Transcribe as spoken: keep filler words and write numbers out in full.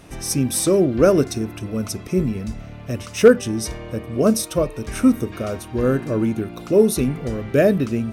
seems so relative to one's opinion, and churches that once taught the truth of God's Word are either closing or abandoning